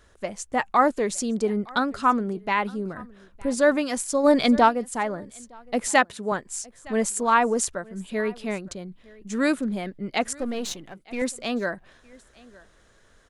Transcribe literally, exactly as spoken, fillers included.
that Arthur seemed in an uncommonly bad humor, preserving a sullen and dogged silence, except once, when a sly whisper from Harry Carrington drew from him an exclamation of fierce anger.